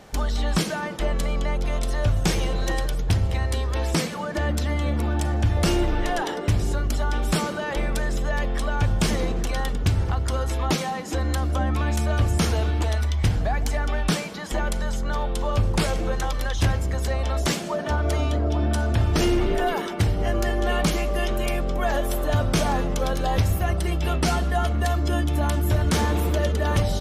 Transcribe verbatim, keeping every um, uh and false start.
Push aside any negative feelings. Can't even say what I dream. Yeah, sometimes all I hear is that clock ticking. I close my eyes and I find myself slipping. Back tearing pages out this notebook, ripping up no shots cause ain't no see what I mean. Yeah, and then I take a deep breath, step back, relax. I think about all them good times and that's that I